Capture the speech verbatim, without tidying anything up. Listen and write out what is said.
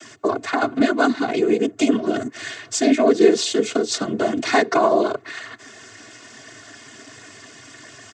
哦，它没有办法有一个定论，所以说我觉得试错成本太高了。